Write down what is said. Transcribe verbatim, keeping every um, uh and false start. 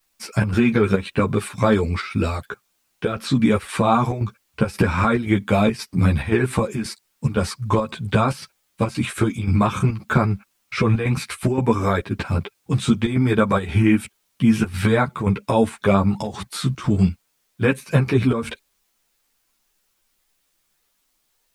ein regelrechter Befreiungsschlag. Dazu die Erfahrung, dass der Heilige Geist mein Helfer ist und dass Gott das, was ich für ihn machen kann, schon längst vorbereitet hat und zudem mir dabei hilft, diese Werke und Aufgaben auch zu tun. Letztendlich läuft